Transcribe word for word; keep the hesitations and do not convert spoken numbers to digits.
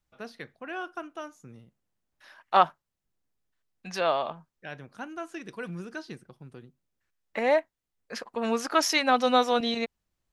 確かにこれは簡単っすね。あ、じゃあ、いや、でも簡単すぎてこれ難しいんですか、本当に。えそこ難しいなぞなぞに